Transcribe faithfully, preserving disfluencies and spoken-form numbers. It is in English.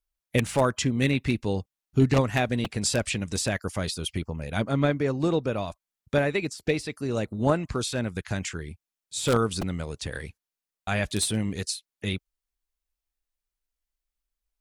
and far too many people who don't have any conception of the sacrifice those people made. I, I might be a little bit off, but I think it's basically like one percent of the country serves in the military. I have to assume it's a